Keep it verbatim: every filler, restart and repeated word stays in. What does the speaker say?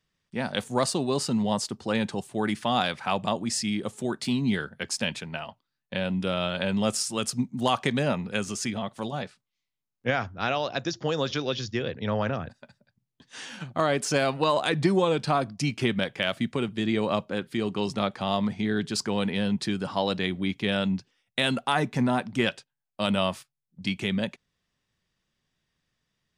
Yeah, if Russell Wilson wants to play until forty-five, how about we see a fourteen-year extension now? And uh, and let's let's lock him in as a Seahawk for life. Yeah, I don't. At this point, let's just let's just do it. You know, why not? All right, Sam. Well, I do want to talk D K Metcalf. He put a video up at field goals dot com here, just going into the holiday weekend, and I cannot get enough D K Metcalf.